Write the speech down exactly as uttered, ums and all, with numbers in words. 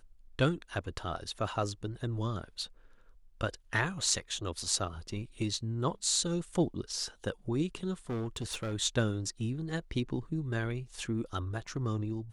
don't advertise for husband and wives. But our section of society is not so faultless that we can afford to throw stones even at people who marry through a matrimonial